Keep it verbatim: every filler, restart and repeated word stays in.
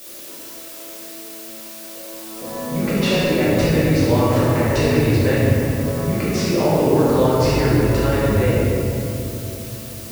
You can check the activities log from Activities menu. You can see all the work logs here with time and date.